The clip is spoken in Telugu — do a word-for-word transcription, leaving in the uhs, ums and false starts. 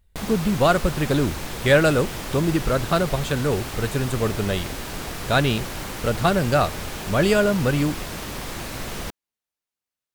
కొద్ది వారపత్రికలు కేరళలో తొమ్మిది ప్రధాన భాషల్లో ప్రచురించబడుతున్నాయి, కానీ ప్రధానంగా మలయాళం మరియు